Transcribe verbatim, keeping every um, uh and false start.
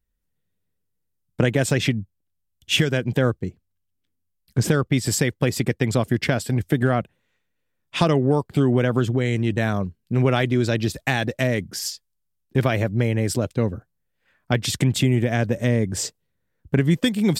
But I guess I should share that in therapy. Because therapy is a safe place to get things off your chest and to figure out how to work through whatever's weighing you down. And what I do is I just add eggs if I have mayonnaise left over. I just continue to add the eggs. But if you're thinking of